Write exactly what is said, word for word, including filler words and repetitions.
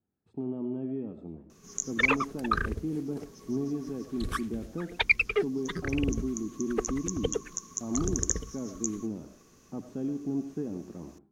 нам навязаны, когда мы сами хотели бы навязать им себя так, чтобы они были периферией, а мы, каждый из нас, абсолютным центром.